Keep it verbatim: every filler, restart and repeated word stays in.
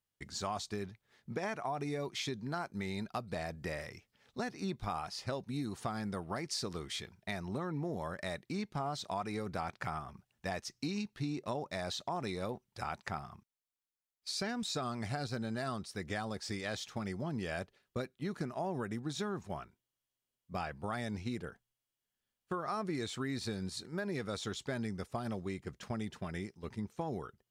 Exhausted? Bad audio should not mean a bad day. Let E P O S help you find the right solution and learn more at E P O S audio dot com. That's E P O S audio dot com. Samsung hasn't announced the Galaxy S twenty-one yet, but you can already reserve one. By Brian Heater. For obvious reasons, many of us are spending the final week of twenty twenty looking forward.